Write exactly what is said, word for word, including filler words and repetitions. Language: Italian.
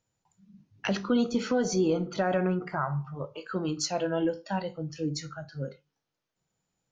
Alcuni tifosi entrarono in campo e cominciarono a lottare contro i giocatori.